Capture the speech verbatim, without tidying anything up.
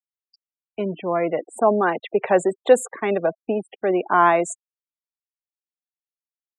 enjoyed it so much because it's just kind of a feast for the eyes.